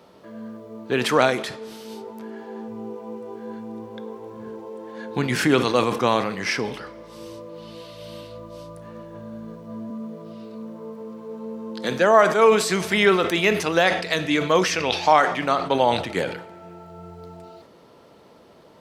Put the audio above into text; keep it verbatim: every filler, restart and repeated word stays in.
that it's right when you feel the love of God on your shoulder. And there are those who feel that the intellect and the emotional heart do not belong together.